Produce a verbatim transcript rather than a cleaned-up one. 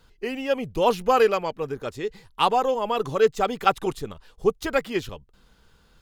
এই নিয়ে আমি দশ বার এলাম আপনাদের কাছে, আবারও আমার ঘরের চাবি কাজ করছে না। হচ্ছেটা কি এসব?